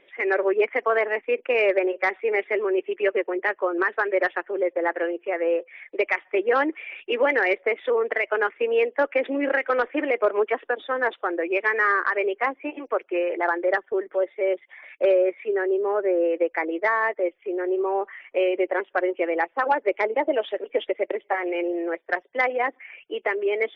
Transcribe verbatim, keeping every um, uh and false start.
Se enorgullece poder decir que Benicàssim es el municipio que cuenta con más banderas azules de la provincia de, de Castellón y bueno, este es un reconocimiento que es muy reconocible por muchas personas cuando llegan a, a Benicàssim porque la bandera azul pues es eh, sinónimo de, de calidad, es sinónimo eh, de transparencia de las aguas, de calidad de los servicios que se prestan en nuestras playas y también es